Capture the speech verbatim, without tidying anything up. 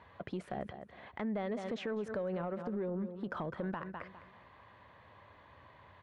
he said, and then as Fisher was going out of the room, he called him back.